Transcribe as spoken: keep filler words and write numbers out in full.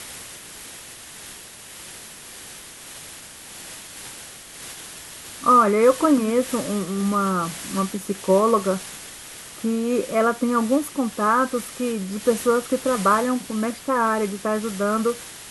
Olha, eu conheço um- uma, uma psicóloga que ela tem alguns contatos que, de pessoas que trabalham com- nesta área, de estar ajudando